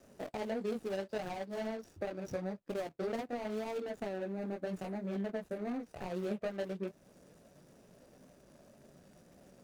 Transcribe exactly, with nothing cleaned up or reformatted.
a los dieciocho años, cuando somos criaturas todavía y lo sabemos, no pensamos bien lo que hacemos, ahí es cuando elegimos